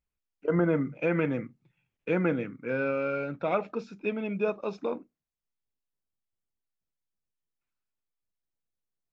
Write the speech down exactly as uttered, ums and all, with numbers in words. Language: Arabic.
امينيم امينيم امينيم آه، انت عارف قصة امينيم ديت اصلا؟